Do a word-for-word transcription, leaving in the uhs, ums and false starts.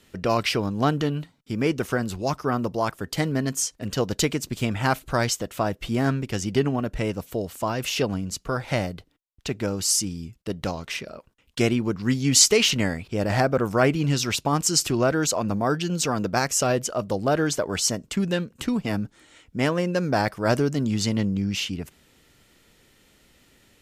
A dog show in London. He made the friends walk around the block for ten minutes until the tickets became half-priced at five p.m. because he didn't want to pay the full five shillings per head to go see the dog show. Getty would reuse stationery. He had a habit of writing his responses to letters on the margins or on the backsides of the letters that were sent to them to him, mailing them back rather than using a new sheet of